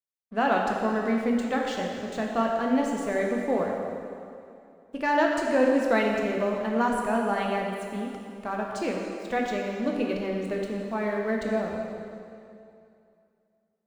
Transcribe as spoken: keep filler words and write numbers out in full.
That ought to form a brief introduction, which I thought unnecessary before. He got up to go to his writing table, and Laska, lying at his feet, got up too, stretching and looking at him as though to inquire where to go.